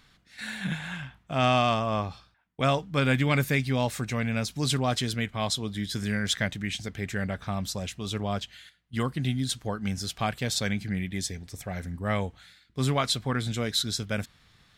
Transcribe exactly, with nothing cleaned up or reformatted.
Uh, well, but I do want to thank you all for joining us. Blizzard Watch is made possible due to the generous contributions at patreon.com slash Blizzard Watch. Your continued support means this podcast site and community is able to thrive and grow. Blizzard Watch supporters enjoy exclusive benefits